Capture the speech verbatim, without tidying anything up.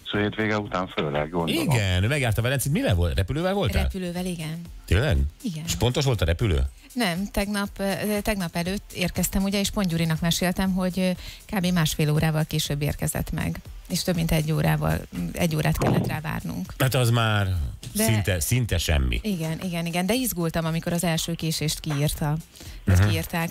Szóval hétvége után föl lehet gondolom. Igen, megjárta Velencét. Mivel volt? Repülővel voltál? Repülővel, igen. Tényleg? Igen. És pontos volt a repülő? Nem, tegnap, tegnap előtt érkeztem, ugye, és pont Gyurinak meséltem, hogy kb. Másfél órával később érkezett meg. És több mint egy órával, egy órát kellett rá várnunk. Hát az már de, szinte, szinte semmi. Igen, igen, igen. De izgultam, amikor az első késést kiírta. Uh-huh. kiírták.